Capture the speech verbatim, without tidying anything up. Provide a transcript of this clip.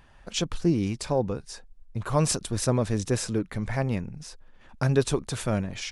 Such a plea Talbot, in concert with some of his dissolute companions, undertook to furnish,